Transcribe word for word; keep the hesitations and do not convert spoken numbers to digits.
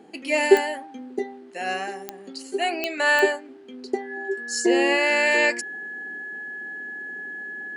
again, that thing you meant. Six